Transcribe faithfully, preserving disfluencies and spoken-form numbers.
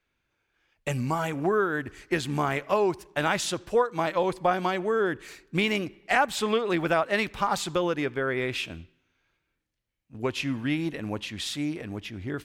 And my word is my oath, and I support my oath by my word, meaning absolutely without any possibility of variation. What you read and what you see and what you hear